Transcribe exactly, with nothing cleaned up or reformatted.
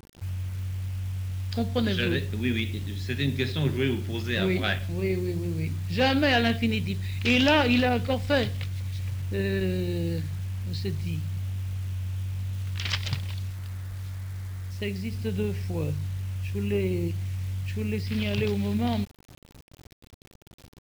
Comprenez-vous? Oui, oui, c'était une question que je voulais vous poser oui, après. Oui, oui, oui, oui. Jamais à l'infinitif. Et là, il a encore fait, euh, on s'est dit, ça existe deux fois. Je voulais, je voulais signaler au moment...